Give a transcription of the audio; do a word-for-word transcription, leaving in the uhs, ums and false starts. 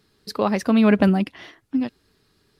school, high school me would have been like, oh my god,